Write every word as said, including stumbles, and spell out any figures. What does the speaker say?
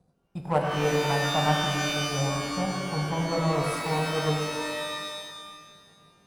I quartieri malfanati di New York compongono lo sfondo del